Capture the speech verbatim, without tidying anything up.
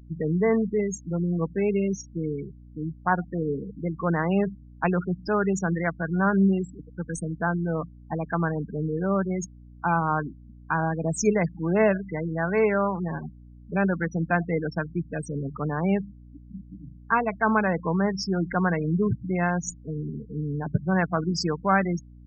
intendentes, Domingo Pérez, que, que es parte de, del CONAEP, a los gestores, Andrea Fernández, representando a la Cámara de Emprendedores, a, a Graciela Escuder, que ahí la veo, una gran representante de los artistas en el CONAEP, a la Cámara de Comercio y Cámara de Industrias, en, en la persona de Fabricio Juárez,